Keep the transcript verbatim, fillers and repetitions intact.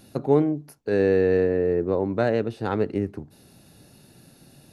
كنت آه، بقوم بقى يا باشا عامل ايديت